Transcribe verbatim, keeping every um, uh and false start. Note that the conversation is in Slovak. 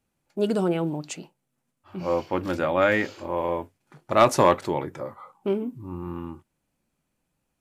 Nikto ho neumlčí. Uh, poďme ďalej. Uh, práca v aktualitách. Mm-hmm. Mm.